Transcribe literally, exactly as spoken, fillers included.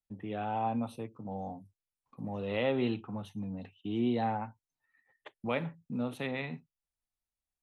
sentía, no sé, como, como débil, como sin energía. Bueno, no sé,